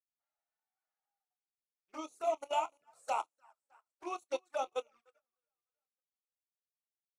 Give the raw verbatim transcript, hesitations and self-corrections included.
Nous sommes là pour ça. Tout ce que tu es en train de nous dire.